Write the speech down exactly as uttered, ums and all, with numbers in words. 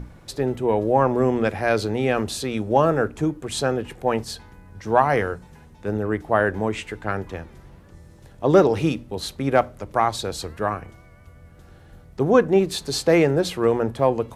into a warm room that has an E M C one or two percentage points drier than the required moisture content. A little heat will speed up the process of drying. The wood needs to stay in this room until the